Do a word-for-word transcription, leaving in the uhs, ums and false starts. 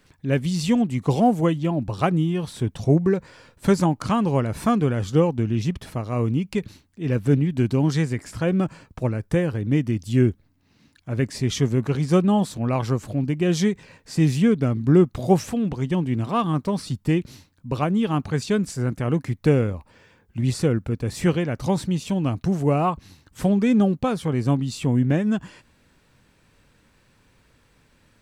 la vision du grand voyant Branir se trouble, faisant craindre la fin de l'âge d'or de l'Égypte pharaonique et la venue de dangers extrêmes pour la terre aimée des dieux. Avec ses cheveux grisonnants, son large front dégagé, ses yeux d'un bleu profond brillant d'une rare intensité, Branir impressionne ses interlocuteurs. Lui seul peut assurer la transmission d'un pouvoir fondé non pas sur les ambitions humaines,